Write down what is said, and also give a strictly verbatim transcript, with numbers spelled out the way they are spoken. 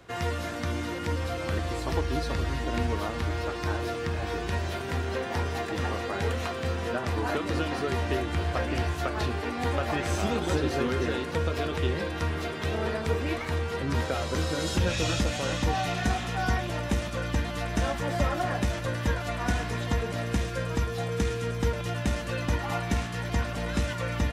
Olha aqui, só um pouquinho, só um pouquinho triangular na sua casa. Porque os anos oitenta, Patricinha dos anos oitenta aí, estão fazendo o quê? Tá brincando que já tô nessa parte. Não funciona?